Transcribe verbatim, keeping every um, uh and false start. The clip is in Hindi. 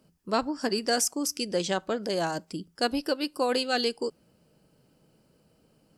बाबू हरिदास को उसकी दशा पर दया आती। कभी कभी कौड़ी वाले को